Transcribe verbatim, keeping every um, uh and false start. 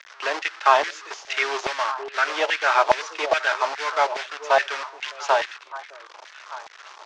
Atlantic Times ist Theo Sommer, langjähriger Herausgeber der Hamburger Wochenzeitung Die Zeit.